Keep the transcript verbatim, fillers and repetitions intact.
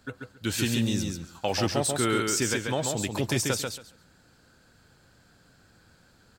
de féminisme. Alors je, Alors, pense, je pense que, que ces vêtements sont des contestations.